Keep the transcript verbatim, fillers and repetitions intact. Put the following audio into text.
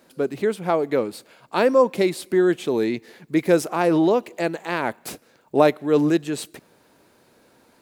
But here's how it goes. I'm okay spiritually because I look and act like religious people.